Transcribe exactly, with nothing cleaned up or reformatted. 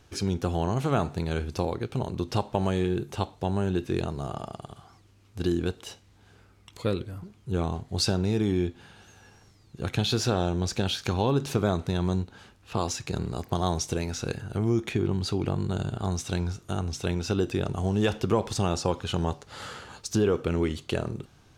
liksom inte har några förväntningar överhuvudtaget på någon, då tappar man ju, tappar man ju lite grann drivet själv. Ja. Ja, och sen är det ju, jag kanske så här, man kanske ska ha lite förväntningar, men fasiken att man anstränger sig. Det vore kul om Solan ansträng, ansträngde sig lite grann. Hon är jättebra på sådana här saker som att styra upp en weekend.